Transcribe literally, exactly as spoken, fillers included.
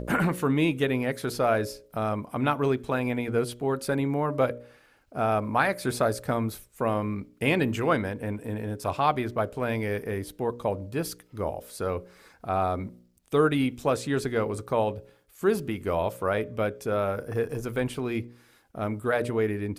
for me, getting exercise, um, I'm not really playing any of those sports anymore, but uh, my exercise comes from, and enjoyment, and, and, and it's a hobby, is by playing a, a sport called disc golf. So um, thirty plus years ago, it was called Frisbee golf, right? But uh, has eventually um, graduated into